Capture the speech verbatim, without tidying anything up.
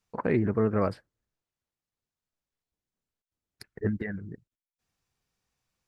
Coge y lo pone otra base. Entiendo.